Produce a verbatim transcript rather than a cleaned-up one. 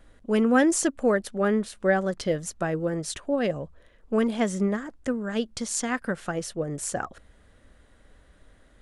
When one supports one's relatives by one's toil, one has not the right to sacrifice oneself.